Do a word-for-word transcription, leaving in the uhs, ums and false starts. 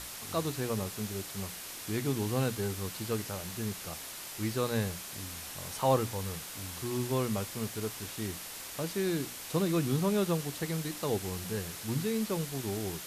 아까도 제가 말씀드렸지만 외교 노선에 대해서 지적이 잘 안 되니까 의전에 음. 어, 사활을 거는 음. 그걸 말씀을 드렸듯이 사실 저는 이건 윤석열 정부 책임도 있다고 보는데 문재인 정부도